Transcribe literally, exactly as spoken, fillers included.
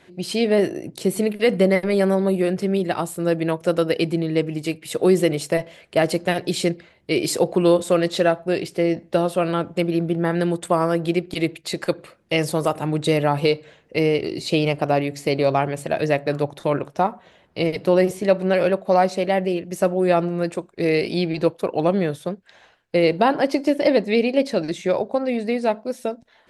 bir şey ve kesinlikle deneme yanılma yöntemiyle aslında bir noktada da edinilebilecek bir şey. O yüzden işte gerçekten işin e, işte okulu, sonra çıraklığı, işte daha sonra ne bileyim bilmem ne mutfağına girip girip çıkıp en son zaten bu cerrahi e, şeyine kadar yükseliyorlar mesela, özellikle doktorlukta. E, dolayısıyla bunlar öyle kolay şeyler değil. Bir sabah uyandığında çok e, iyi bir doktor olamıyorsun. E, ben açıkçası evet veriyle çalışıyor. O konuda yüzde yüz haklısın.